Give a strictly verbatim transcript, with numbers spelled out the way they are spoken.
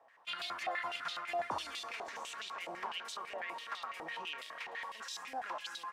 Sleep at night, very calm here, and screw ups.